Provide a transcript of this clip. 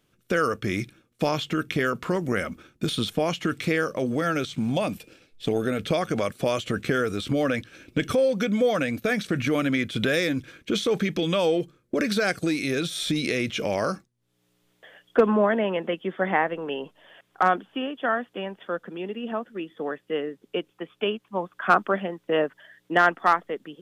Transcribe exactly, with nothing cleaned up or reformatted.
Therapy Foster Care Program. This is Foster Care Awareness Month, so we're going to talk about foster care this morning. Nicole, good morning. Thanks for joining me today. And just so people know, what exactly is C H R? Good morning, and thank you for having me. Um, C H R stands for Community Health Resources. It's the state's most comprehensive nonprofit